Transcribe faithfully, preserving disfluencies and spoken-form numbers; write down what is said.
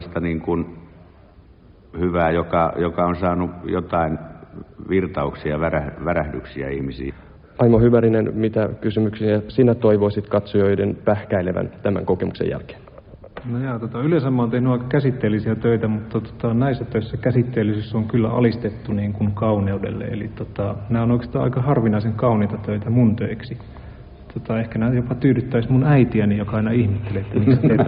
niin kuin hyvää, joka, joka on saanut jotain virtauksia ja värähdyksiä ihmisiin. Aimo Hyvärinen, mitä kysymyksiä sinä toivoisit katsojien pähkäilevän tämän kokemuksen jälkeen? No jaa, tota, yleensä mä oon tehnyt aika käsitteellisiä töitä, mutta tota, näissä töissä käsitteellisyys on kyllä alistettu niin kuin kauneudelle. Eli tota, nämä on oikeastaan aika harvinaisen kauniita töitä mun töiksi. Tota, ehkä nämä jopa tyydyttäisi mun äitiäni, joka aina ihmettelee, että miksi teet